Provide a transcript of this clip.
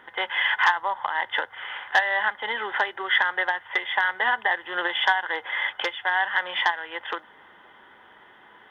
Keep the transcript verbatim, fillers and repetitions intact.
هوا خواهد شد. همچنین روزهای دوشنبه و سه شنبه هم در جنوب شرق کشور همین شرایط رو